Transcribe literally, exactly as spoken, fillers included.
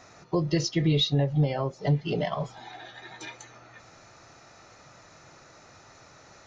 equal distribution of males and females.